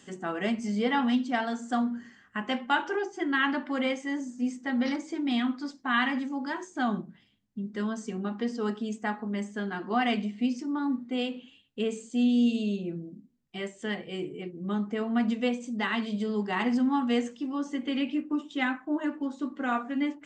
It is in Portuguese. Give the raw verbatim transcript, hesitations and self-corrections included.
restaurantes, geralmente elas são até patrocinadas por esses estabelecimentos para divulgação. Então, assim, uma pessoa que está começando agora, é difícil manter esse, essa, manter uma diversidade de lugares, uma vez que você teria que custear com recurso próprio nesse